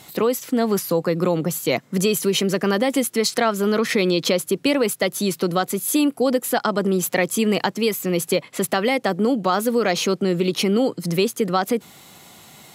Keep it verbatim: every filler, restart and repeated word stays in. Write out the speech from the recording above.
устройств на высокой громкости. В действующем законодательстве штраф за нарушение части первой статьи сто двадцать семь Кодекса об административной ответственности составляет одну базовую расчетную величину в двести двадцать